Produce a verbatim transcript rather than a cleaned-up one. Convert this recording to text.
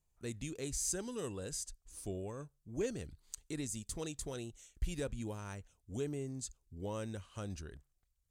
they do a similar list for women. It is the twenty twenty P W I Women's one hundred.